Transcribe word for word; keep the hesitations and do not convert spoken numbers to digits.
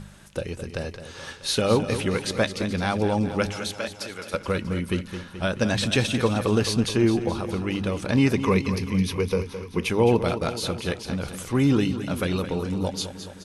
Day of the Dead. So, if you're expecting an hour-long retrospective of that great movie, uh, then I suggest you go and have a listen to or have a read of any of the great interviews with her, which are all about that subject and are freely available in lots